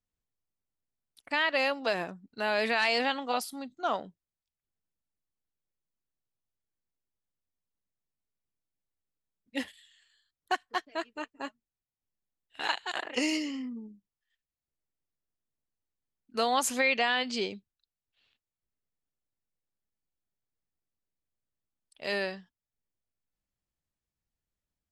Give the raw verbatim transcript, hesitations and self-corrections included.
Caramba! Não, eu já, eu já não gosto muito, não. Nossa, verdade. É.